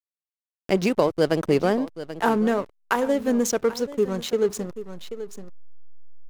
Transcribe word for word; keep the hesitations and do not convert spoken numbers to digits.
And you both live in Cleveland? Um, no, I live in the suburbs of Cleveland. She lives in Cleveland. She lives in